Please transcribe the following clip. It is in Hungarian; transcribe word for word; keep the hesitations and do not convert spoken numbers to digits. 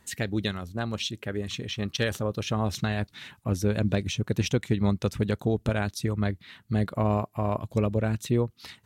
kb. Ugyanaz, nem? Most kb. És, és ilyen csereszavatosan használják az embergisőket, és tök, hogy mondtad, hogy a kooperáció, meg, meg a, a, a kollaboráció.